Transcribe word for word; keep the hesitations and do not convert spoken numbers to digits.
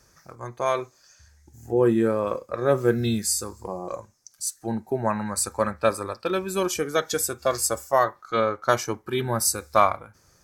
Eventual voi reveni să vă spun cum anume se conectează la televizor și exact ce setări să fac ca și o primă setare.